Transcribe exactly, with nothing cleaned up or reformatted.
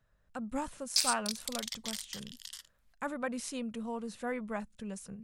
A breathless silence followed the question. Everybody seemed to hold his very breath to listen.